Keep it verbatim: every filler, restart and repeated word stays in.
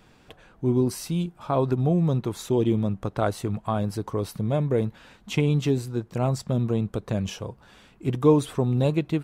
we will see how the movement of sodium and potassium ions across the membrane changes the transmembrane potential. It goes from negative